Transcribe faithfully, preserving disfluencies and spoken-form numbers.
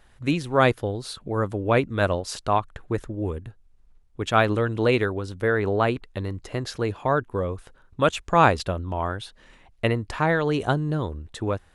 These rifles were of white metal stocked with wood, which I learned later was very light and intensely hard growth, much prized on Mars, and entirely unknown to us.